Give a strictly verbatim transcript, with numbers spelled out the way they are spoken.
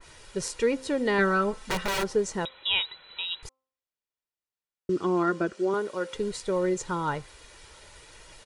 The streets are narrow, the houses have are but one or two stories high.